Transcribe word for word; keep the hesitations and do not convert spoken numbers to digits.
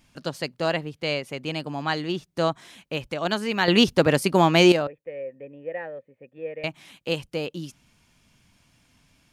ciertos sectores, viste, se tiene como mal visto, este, o no sé si mal visto, pero sí como medio, viste, denigrado, si se quiere, este, y